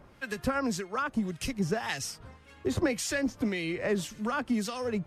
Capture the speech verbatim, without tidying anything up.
Determines that Rocky would kick his ass. This makes sense to me, as Rocky is already